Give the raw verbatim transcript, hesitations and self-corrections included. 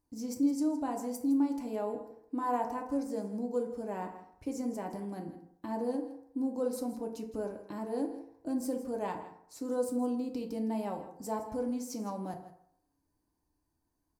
जिस्निजौ बाजिस्नि मायथाइयाव माराठाफोरजों मुगलफोरा फेजेनजादोंमोन आरो मुगल सम्फथिफोर आरो ओनसोलफोरा सूरजमलनि दैदेननायाव जाटफोरनि सिङावमोन।